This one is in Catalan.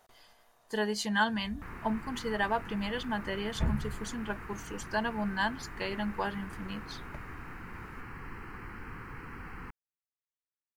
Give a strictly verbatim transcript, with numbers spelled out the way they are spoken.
Tradicionalment, hom considerava primeres matèries com si fossin recursos tan abundants que eren quasi infinits.